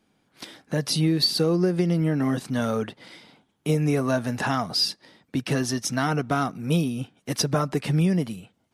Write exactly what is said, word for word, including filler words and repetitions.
That's you so living in your North Node in the eleventh house, because it's not about me, it's about the community.